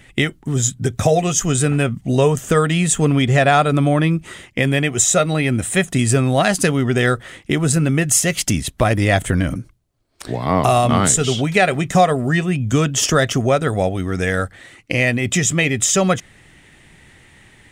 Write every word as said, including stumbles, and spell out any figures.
It was the coldest was in the low thirties when we'd head out in the morning, and then it was suddenly in the fifties. And the last day we were there, it was in the mid sixties by the afternoon. Wow! Um, nice. So that we got it. We caught a really good stretch of weather while we were there, and it just made it so much.